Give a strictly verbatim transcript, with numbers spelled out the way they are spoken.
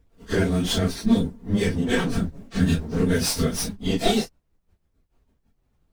Кэрландшафт, ну, мир не берем, там, понятно, другая ситуация. И это есть